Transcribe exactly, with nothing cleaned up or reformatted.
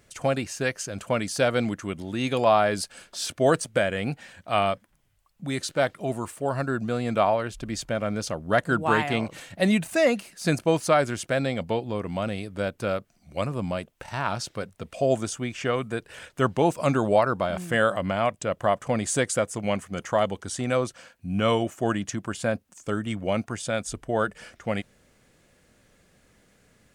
twenty-six and twenty-seven, which would legalize sports betting. Uh, we expect over four hundred million dollars to be spent on this, a record-breaking. Wild. And you'd think, since both sides are spending a boatload of money, that uh, one of them might pass. But the poll this week showed that they're both underwater by a mm. fair amount. Uh, Prop twenty-six, that's the one from the tribal casinos. No, forty-two percent, thirty-one percent support. twenty